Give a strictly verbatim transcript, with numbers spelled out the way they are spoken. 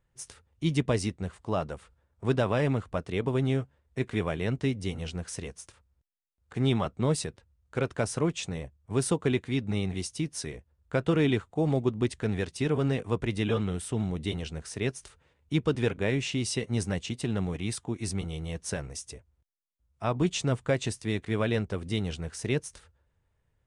и депозитных вкладов, выдаваемых по требованию, эквиваленты денежных средств. К ним относят краткосрочные, высоколиквидные инвестиции, которые легко могут быть конвертированы в определенную сумму денежных средств и подвергающиеся незначительному риску изменения ценности. Обычно в качестве эквивалентов денежных средств